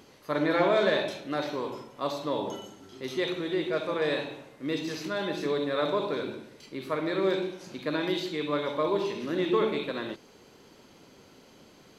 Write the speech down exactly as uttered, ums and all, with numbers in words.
формировали нашу основу, и тех людей, которые вместе с нами сегодня работают и формируют экономическое благополучие, но не только экономическое.